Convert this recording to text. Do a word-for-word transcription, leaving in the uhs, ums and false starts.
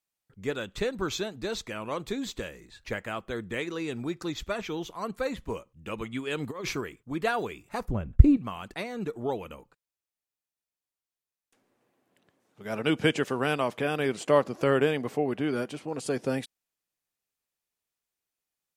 Get a ten percent discount on Tuesdays. Check out their daily and weekly specials on Facebook. W M Grocery, Wedowee, Heflin, Piedmont, and Roanoke. We got a new pitcher for Randolph County to start the third inning. Before we do that, just want to say thanks